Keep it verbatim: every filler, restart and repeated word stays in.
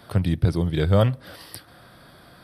könnt die Person wieder hören.